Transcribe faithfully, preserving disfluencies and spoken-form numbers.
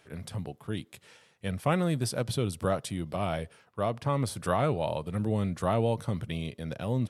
in Tumble Creek. And finally, this episode is brought to you by Rob Thomas Drywall, the number one drywall company in the Ellensburg